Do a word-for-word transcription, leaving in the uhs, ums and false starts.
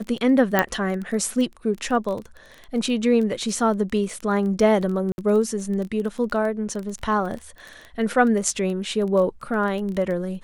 At the end of that time her sleep grew troubled, and she dreamed that she saw the beast lying dead among the roses in the beautiful gardens of his palace, and from this dream she awoke crying bitterly.